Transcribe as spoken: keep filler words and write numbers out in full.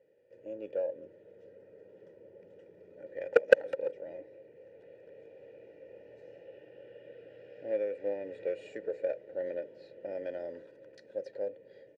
Andy Dalton. Okay, I thought that was wrong. Oh, those ones, those super fat permanents. Um, and, um, what's it called?